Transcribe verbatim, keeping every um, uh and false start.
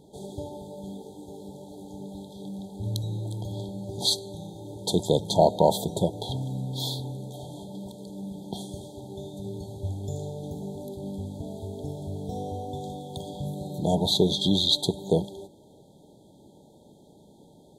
Take that top off the cup. The Bible says Jesus took the